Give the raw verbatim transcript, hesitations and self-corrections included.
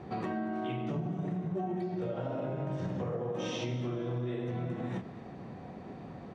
Улетают прочь и были